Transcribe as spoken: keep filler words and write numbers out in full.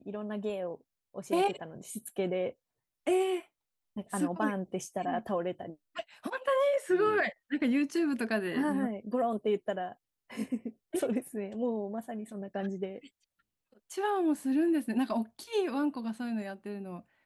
いろんな芸を教えてたので、しつけで。えー、なんかあの、バーンってしたら倒れたり。本当にすごい、うん、なんか YouTube とかで。はい。ゴロンって言ったら。そうですね。もうまさにそんな感じで。チワワもするんですね。なんか大きいワンコがそういうのやってるの